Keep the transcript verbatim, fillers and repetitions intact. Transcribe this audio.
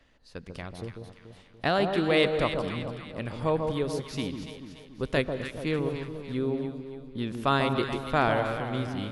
said the council. "I like your way of talking, and hope you'll succeed. But I feel you, you'll find it far from easy.